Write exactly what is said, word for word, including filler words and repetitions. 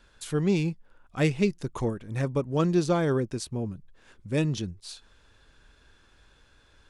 As for me, I hate the court and have but one desire at this moment, vengeance.